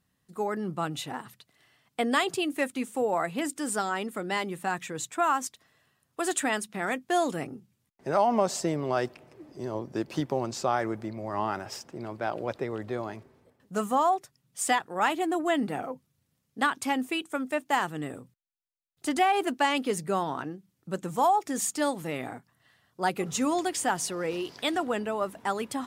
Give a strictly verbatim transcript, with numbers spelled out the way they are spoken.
Gordon Bunshaft. In nineteen fifty-four, his design for Manufacturers Trust was a transparent building. It almost seemed like, you know, the people inside would be more honest, you know, about what they were doing. The vault sat right in the window, not ten feet from Fifth Avenue. Today, the bank is gone, but the vault is still there, like a jeweled accessory in the window of Ellie